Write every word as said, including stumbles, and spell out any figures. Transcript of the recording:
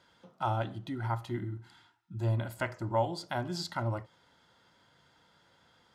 uh, you do have to then affect the roles. And this is kind of like